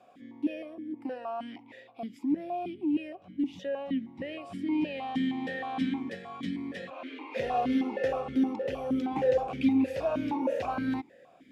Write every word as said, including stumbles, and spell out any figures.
You got, it's me you should be seeing. Girl, you, you, you, you looking so fine.